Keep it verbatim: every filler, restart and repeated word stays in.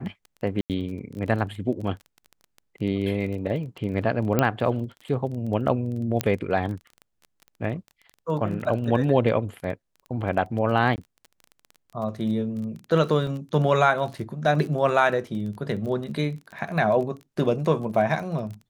ấy. Tại vì người ta làm dịch vụ mà. Thì đấy, thì người ta đã muốn làm cho ông chứ không muốn ông mua về tự làm. Đấy. Tôi Còn cũng đặt ông cái muốn đấy. mua thì ông phải ông phải đặt mua online. Ờ, thì tức là tôi tôi mua online đúng không? Thì cũng đang định mua online đây, thì có thể mua những cái hãng nào, ông có tư vấn tôi một vài hãng mà